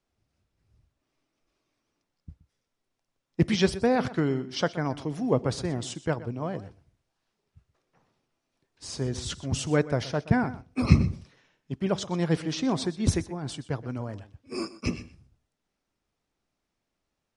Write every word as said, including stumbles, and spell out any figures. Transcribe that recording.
Et puis j'espère que chacun d'entre vous a passé un superbe Noël. C'est ce qu'on souhaite à chacun. Et puis lorsqu'on y réfléchit, on se dit, c'est quoi un superbe Noël ?